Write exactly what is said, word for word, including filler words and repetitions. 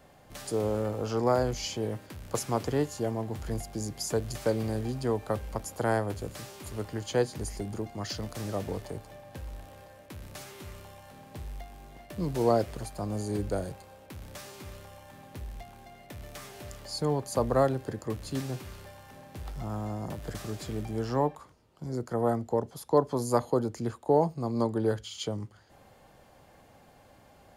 Желающие посмотреть, я могу, в принципе, записать детальное видео, как подстраивать этот выключатель, если вдруг машинка не работает. Ну, бывает, просто она заедает. Все, вот собрали, прикрутили, э, прикрутили движок и закрываем корпус. Корпус заходит легко, намного легче, чем